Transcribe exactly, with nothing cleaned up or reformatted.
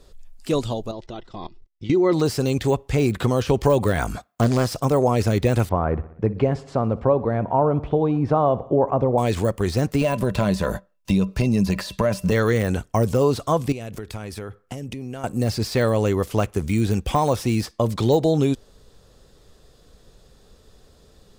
guildhall wealth dot com. You are listening to a paid commercial program. Unless otherwise identified, the guests on the program are employees of or otherwise represent the advertiser. The opinions expressed therein are those of the advertiser and do not necessarily reflect the views and policies of Global News.